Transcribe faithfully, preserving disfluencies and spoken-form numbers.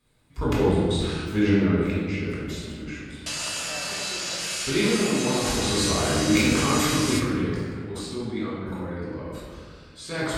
proposals, visionary kinship institutions. But even in a wonderful society, we should constantly predict that there will still be unrequited love. Sex